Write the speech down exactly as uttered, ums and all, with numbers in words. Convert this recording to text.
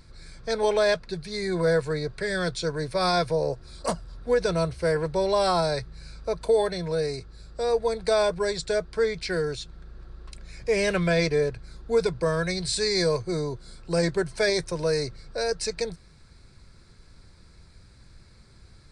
and will apt to view every appearance of revival with an unfavorable eye. Accordingly, uh, when God raised up preachers, animated with a burning zeal, who labored faithfully uh, to confess